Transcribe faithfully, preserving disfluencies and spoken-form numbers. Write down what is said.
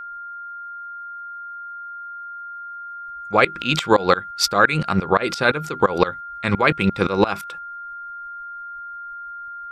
Wipe each roller, starting on the right side of the roller and wiping to the left.